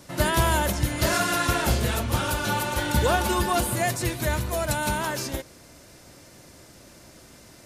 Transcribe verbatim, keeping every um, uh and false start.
Quando você tiver coragem.